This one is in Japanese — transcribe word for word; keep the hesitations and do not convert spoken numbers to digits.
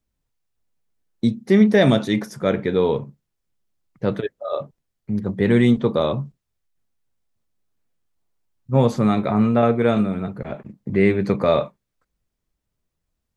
行ってみたい街いくつかあるけど、例えば、なんかベルリンとかの、そのなんかアンダーグラウンドのなんかレイブとか